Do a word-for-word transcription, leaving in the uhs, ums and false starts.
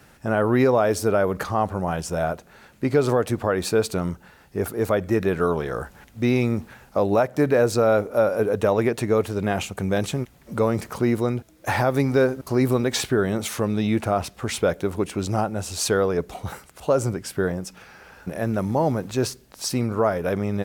And I realized that I would compromise that because of our two-party system if, if I did it earlier. Being elected as a, a, a delegate to go to the National Convention, going to Cleveland, having the Cleveland experience from the Utah perspective, which was not necessarily a ple- pleasant experience, and the moment just seemed right. I mean,